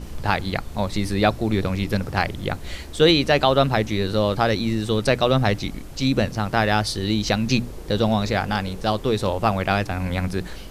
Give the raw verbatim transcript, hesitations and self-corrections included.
不太一样哦。其实要顾虑的东西真的不太一样。所以在高端排局的时候，他的意思是说，在高端排局基本上大家实力相近的状况下，那你知道对手的范围大概长什么样子。